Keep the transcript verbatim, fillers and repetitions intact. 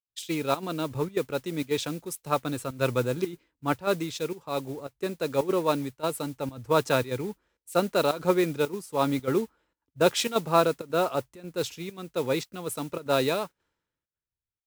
ಶ್ರೀರಾಮನ ಭವ್ಯ ಪ್ರತಿಮೆಗೆ ಶಂಕುಸ್ಥಾಪನೆ ಸಂದರ್ಭದಲ್ಲಿ ಮಠಾಧೀಶರು ಹಾಗೂ ಅತ್ಯಂತ ಗೌರವಾನ್ವಿತ ಸಂತ ಮಧ್ವಾಚಾರ್ಯರು, ಸಂತ ರಾಘವೇಂದ್ರರು ಸ್ವಾಮಿಗಳು, ದಕ್ಷಿಣ ಭಾರತದ ಅತ್ಯಂತ ಶ್ರೀಮಂತ ವೈಷ್ಣವ ಸಂಪ್ರದಾಯ